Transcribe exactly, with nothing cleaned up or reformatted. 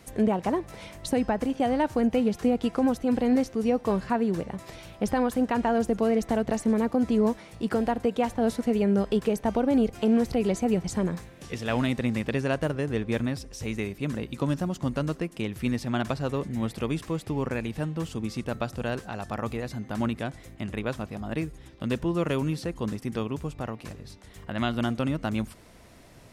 de Alcalá. Soy Patricia de la Fuente y estoy aquí como siempre en el estudio con Javi Úbeda. Estamos encantados de poder estar otra semana contigo y contarte qué ha estado sucediendo y qué está por venir en nuestra iglesia diocesana. Es la una y treinta y tres de la tarde del viernes seis de diciembre y comenzamos contándote que el fin de semana pasado nuestro obispo estuvo realizando su visita pastoral a la parroquia de Santa Mónica en Rivas Vacia, Madrid, donde pudo reunirse con distintos grupos parroquiales. Además, don Antonio también fue